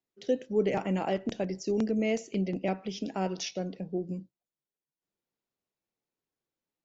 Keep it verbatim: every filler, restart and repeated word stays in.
Rücktritt wurde er einer alten Tradition gemäß in den erblichen Adelsstand erhoben.